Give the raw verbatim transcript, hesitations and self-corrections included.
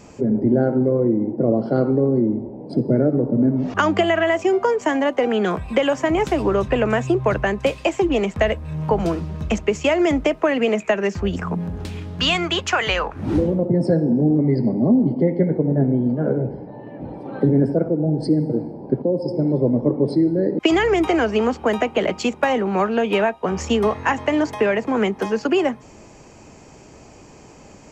Ventilarlo y trabajarlo y superarlo también. Aunque la relación con Sandra terminó, De Lozane aseguró que lo más importante es el bienestar común, especialmente por el bienestar de su hijo. Bien dicho, Leo. Luego uno piensa en uno mismo, ¿no? ¿Y qué, qué me conviene a mí? El bienestar común siempre, que todos estemos lo mejor posible. Finalmente nos dimos cuenta que la chispa del humor lo lleva consigo hasta en los peores momentos de su vida.